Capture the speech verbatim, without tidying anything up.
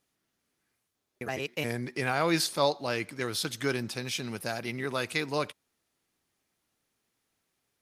Right. And and I always felt like there was such good intention with that. And you're like, hey, look,